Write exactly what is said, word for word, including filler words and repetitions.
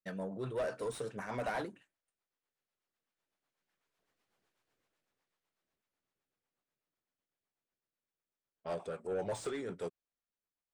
موجود وقت أسرة محمد علي؟ اه طيب، هو مصري انت؟